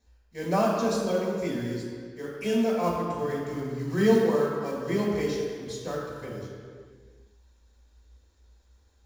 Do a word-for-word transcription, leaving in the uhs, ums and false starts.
You're not just learning theories, you're in the operatory doing real work on real patients from start to finish.